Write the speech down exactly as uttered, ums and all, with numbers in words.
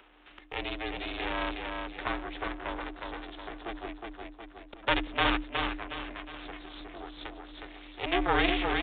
and even the uh, Congress won't cover the census quickly, quickly, quickly. But it's not, it's not. Enumeration